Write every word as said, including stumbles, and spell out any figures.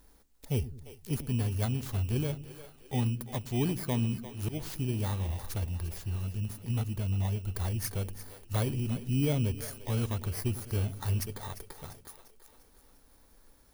Hey, ich bin der Jan von Wille und obwohl ich schon so viele Jahre Hochzeiten durchführe, bin ich immer wieder neu begeistert, weil eben ihr mit eurer Geschichte einzigartig seid.